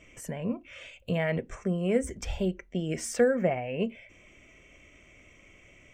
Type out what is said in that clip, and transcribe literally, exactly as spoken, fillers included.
listening. And please take the survey